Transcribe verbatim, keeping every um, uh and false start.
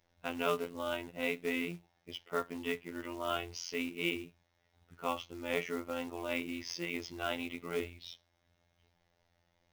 I know that line A B is perpendicular to line C E because the measure of angle A E C is ninety degrees.